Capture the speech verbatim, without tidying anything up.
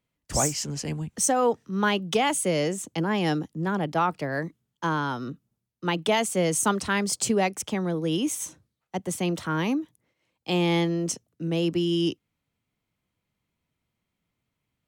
Twice in the same week? So my guess is, and I am not a doctor, um, my guess is sometimes two eggs can release at the same time. And maybe